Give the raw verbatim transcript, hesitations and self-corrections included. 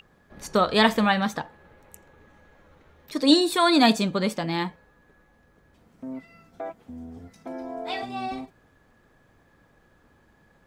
ちょっとやらせてもらいました。ちょっと印象にないチンポでしたね。はい、おいでー。